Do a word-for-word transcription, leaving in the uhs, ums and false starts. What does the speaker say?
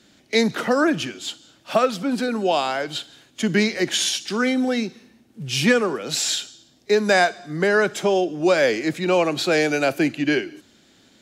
encourages husbands and wives to be extremely generous in that marital way, if you know what I'm saying, and I think you do.